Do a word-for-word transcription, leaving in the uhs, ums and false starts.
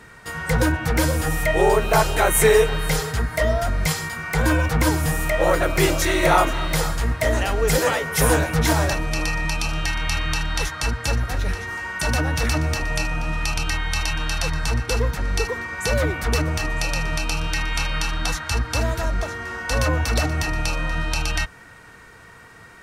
Oh la kaze, oh la binchi am. Now we fight.